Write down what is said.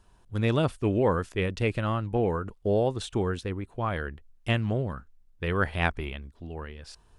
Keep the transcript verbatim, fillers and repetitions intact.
When they left the wharf, they had taken on board all the stores they required, and more. They were happy and glorious.